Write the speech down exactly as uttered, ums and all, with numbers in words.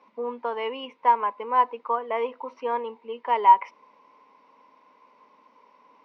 punto de vista matemático, la discusión implica la acción